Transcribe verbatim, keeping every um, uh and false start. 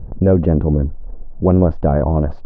No, gentlemen, one must die honest.